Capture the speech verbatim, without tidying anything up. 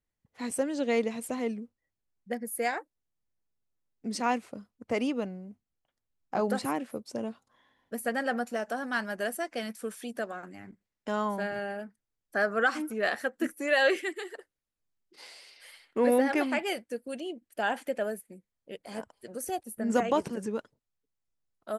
حاساه مش غالي، حاساه حلو. ده في الساعة؟ مش عارفه تقريبا، طب او مش تحفة. عارفه بصراحه. بس انا لما طلعتها مع المدرسة كانت فور فري طبعا يعني. ف اه. فبراحتي بقى اخدت كتير قوي. بس اهم وممكن حاجة تكوني بتعرفي تتوازني. هت... بصي هتستمتعي نظبطها جدا. دي بقى.